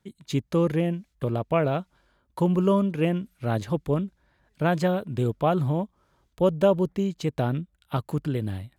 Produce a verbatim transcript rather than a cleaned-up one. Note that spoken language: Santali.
ᱪᱤᱛᱳᱨ ᱨᱮᱱ ᱴᱚᱞᱟᱯᱟᱲᱟ ᱠᱩᱢᱵᱷᱞᱚᱱ ᱨᱮᱱ ᱨᱟᱡᱽᱦᱚᱯᱚᱱ ᱨᱟᱡᱟ ᱫᱮᱵᱯᱟᱞ ᱦᱚᱸ ᱯᱚᱫᱽᱫᱟᱵᱚᱛᱤ ᱪᱮᱛᱟᱱ ᱟᱹᱠᱩᱛ ᱞᱮᱱᱟᱭ ᱾